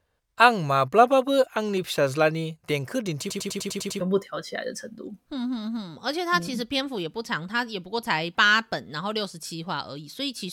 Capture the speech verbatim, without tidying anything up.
आं माब्लाबाबो आंनि फिसाज्लानि देंखो दिन्थिफुंनायखौ 全部调起来的程度。嗯哼哼，而且它其实篇幅也不长，它也不过才八本，然后六十七话而已，所以其实